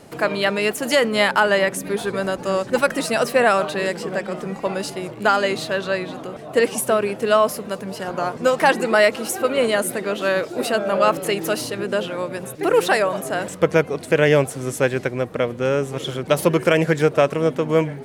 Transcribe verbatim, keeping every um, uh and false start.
Mijamy je codziennie, ale jak spojrzymy na to, no faktycznie otwiera oczy, jak się tak o tym pomyśli dalej, szerzej, że to tyle historii, tyle osób na tym siada. No każdy ma jakieś wspomnienia z tego, że usiadł na ławce i coś się wydarzyło, więc poruszające. Spektakl otwierający w zasadzie tak naprawdę, zwłaszcza, że dla osoby, która nie chodzi do teatru, no to byłem